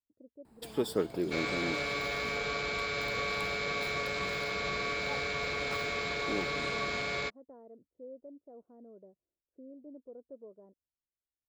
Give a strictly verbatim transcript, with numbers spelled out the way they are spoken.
Professor Trigo, താരം ചേതൻ ചൗഹാനോട് ഫീൽഡിന് പുറത്തു പോകാൻ